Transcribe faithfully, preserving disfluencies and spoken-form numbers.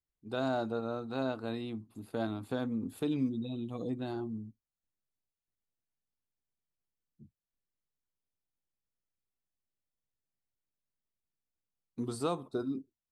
ده ده ده, ده غريب فعلا، فاهم فيلم ده اللي هو ايه ده يا عم. بالظبط.